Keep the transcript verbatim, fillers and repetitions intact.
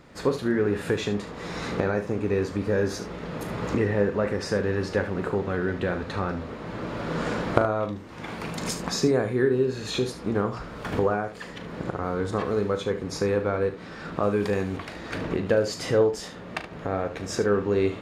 It's supposed to be really efficient, and I think it is because it had, like I said, it has definitely cooled my room down a ton. Um, so yeah, here it is. It's just, you know, black. Uh, there's not really much I can say about it other than it does tilt uh, considerably